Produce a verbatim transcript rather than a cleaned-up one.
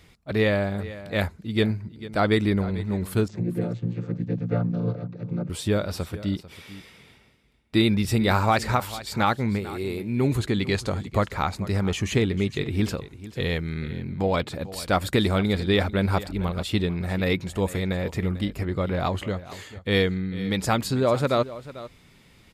Og det er, ja, igen, der er virkelig nogle, virkelig nogle fede ting der, synes jeg, fordi det er det der med, at, at når du siger, altså fordi, det er en af de ting, jeg har faktisk haft snakken med øh, nogle forskellige gæster i podcasten, det her med sociale medier i det hele taget, øhm, hvor at, at der er forskellige holdninger til det. Jeg har blandt andet haft Imran Rashid inden, han er ikke en stor fan af teknologi, kan vi godt uh, afsløre. Øhm, men samtidig også er der